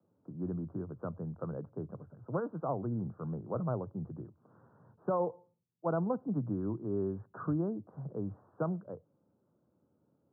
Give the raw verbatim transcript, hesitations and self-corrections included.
to Udemy too, if it's something from an educational perspective. So where is this all leading for me? What am I looking to do? So what I'm looking to do is create a some